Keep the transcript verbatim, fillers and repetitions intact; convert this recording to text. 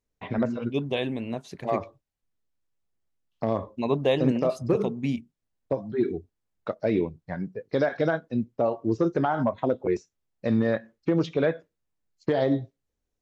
احنا مثلا م- ضد علم النفس كفكره، اه اه احنا ضد علم انت النفس ضد كتطبيق. تطبيقه. ك- ايوه، يعني كده كده انت وصلت معاه لمرحله كويسه، ان في مشكلات في علم،